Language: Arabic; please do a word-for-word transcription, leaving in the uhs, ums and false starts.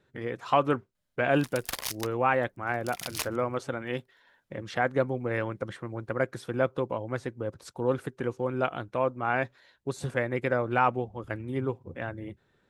آآ حاضر بقلبك ووعيك معاه، لأ أنت اللي هو مثلًا إيه، آآ مش قاعد جنبه م وأنت مش وأنت مركّز في اللابتوب أو ماسك ب بتسكرول في التليفون، لأ أنت اقعد معاه، بُص في عينيه كده ولعبه وغنّي له، يعني